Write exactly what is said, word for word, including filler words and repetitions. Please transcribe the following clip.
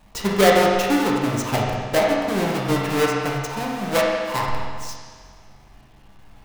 Together, two of these hypothetical individuals and tell me what happens.